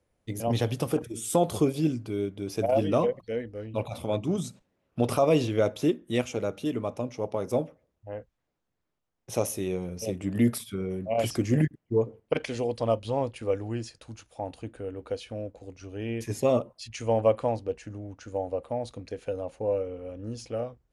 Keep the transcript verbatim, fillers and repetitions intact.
Ex- Mais Alors, j'habite en fait au centre-ville de, de cette ah oui, bah ville-là, oui, bah oui, bah oui. dans le quatre-vingt-douze. Mon travail, j'y vais à pied. Hier, je suis allé à pied le matin, tu vois, par exemple. Ouais. Ça, c'est euh, c'est Ouais, du luxe, euh, ouais, plus que c'est du bien. luxe, tu vois. En fait, le jour où tu en as besoin, tu vas louer, c'est tout. Tu prends un truc euh, location courte durée. C'est ça. Si tu vas en vacances, bah tu loues, tu vas en vacances, comme tu as fait la dernière fois euh, à Nice, là.